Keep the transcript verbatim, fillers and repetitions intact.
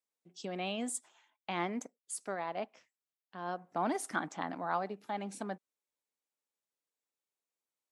Q and A's, and sporadic uh, bonus content. We're already planning some of